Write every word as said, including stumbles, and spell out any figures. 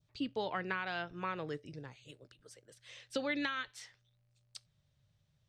people are not a monolith. Even I hate when people say this. So we're not